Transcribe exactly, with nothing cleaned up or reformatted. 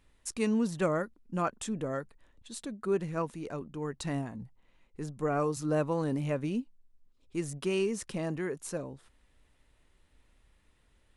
Skin was dark, not too dark, just a good, healthy outdoor tan. His brows level and heavy, his gaze candor itself.